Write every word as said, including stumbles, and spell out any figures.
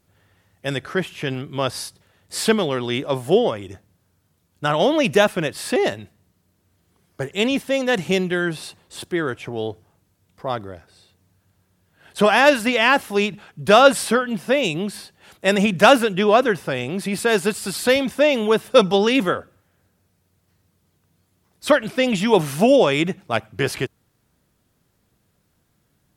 And the Christian must similarly avoid not only definite sin, but anything that hinders spiritual progress. So as the athlete does certain things and he doesn't do other things, he says it's the same thing with the believer. Certain things you avoid, like biscuits,